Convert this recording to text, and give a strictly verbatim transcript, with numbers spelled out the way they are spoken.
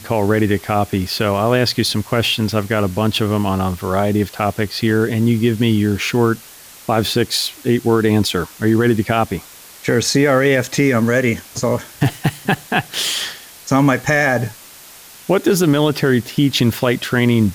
call Ready to Copy. So I'll ask you some questions. I've got a bunch of them on a variety of topics here, and you give me your short five, six, eight word answer. Are you ready to copy? Sure. C R A F T, I'm ready. So it's on my pad. What does the military teach in flight training